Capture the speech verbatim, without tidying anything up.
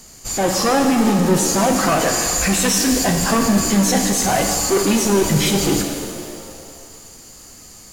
By chloramine this byproduct, persistent and potent insecticides were easily achieved.